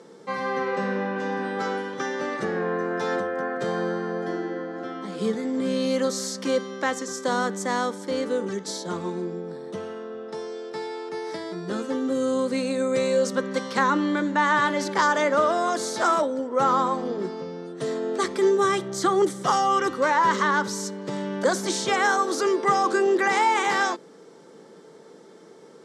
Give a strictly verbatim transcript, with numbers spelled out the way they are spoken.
I hear the needle skip as it starts our favorite song. I know the movie reels, but the cameraman has got it all so wrong. Black and white toned photographs, dusty shelves and broken glass.